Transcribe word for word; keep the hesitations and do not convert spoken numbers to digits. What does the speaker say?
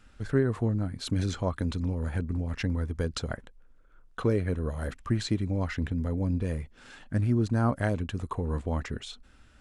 For three or four nights, Missus Hawkins and Laura had been watching by the bedside. Clay had arrived, preceding Washington by one day, and he was now added to the corps of watchers.